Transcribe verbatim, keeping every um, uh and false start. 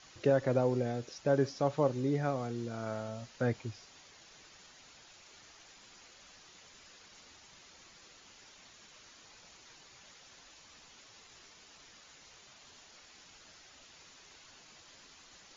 كده كدولة تستاهل السفر ليها ولا فاكس؟